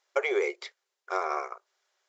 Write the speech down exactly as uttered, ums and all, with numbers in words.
evaluate uh,